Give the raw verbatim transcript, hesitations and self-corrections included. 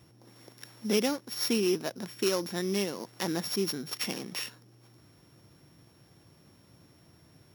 They don't see that the fields are new and the seasons change.